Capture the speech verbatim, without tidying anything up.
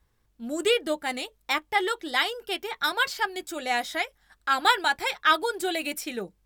মুদির দোকানে একটা লোক লাইন কেটে আমার সামনে চলে আসায় আমার মাথায় আগুন জ্বলে গেছিল।